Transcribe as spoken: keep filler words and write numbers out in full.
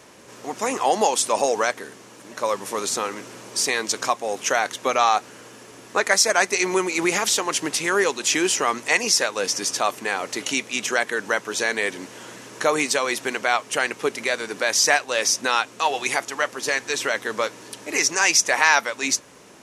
we're playing almost the whole record, Color Before the Sun. I mean, sans a couple tracks, but uh, like I said, I think when we, we have so much material to choose from, any set list is tough now to keep each record represented. And Coheed's always been about trying to put together the best set list, not, oh, well, we have to represent this record, but it is nice to have at least